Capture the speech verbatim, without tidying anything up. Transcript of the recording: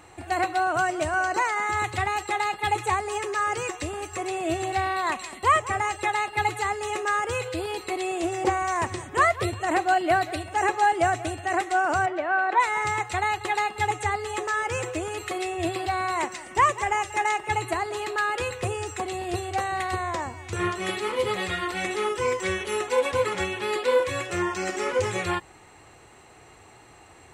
तर बोल्यो रे कड़ा कड़ा कड़ चाली मारी तीतरी रे कड़ा कड़ा कड़ चाली मारी तीतरी रे तीतर बोल्यो तीतर बोल्यो तीतर बोल्यो रे कड़ा कड़ा कड़ चाली मारी तीतरी रे कड़ा कड़ा कड़ चाली मारी तीतरी रे।